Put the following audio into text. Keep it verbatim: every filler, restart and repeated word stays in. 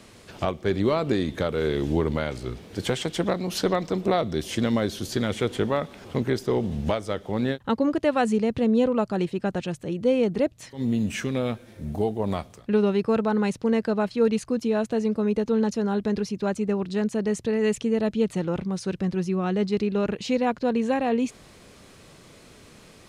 al perioadei care urmează. Deci așa ceva nu se va întâmpla. Deci cine mai susține așa ceva, spun că este o bazaconie. Acum câteva zile, premierul a calificat această idee drept o minciună gogonată. Ludovic Orban mai spune că va fi o discuție astăzi în Comitetul Național pentru Situații de Urgență despre redeschiderea piețelor, măsuri pentru ziua alegerilor și reactualizarea listei.